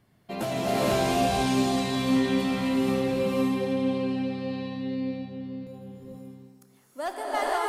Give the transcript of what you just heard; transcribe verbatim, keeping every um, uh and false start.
Welcome back all.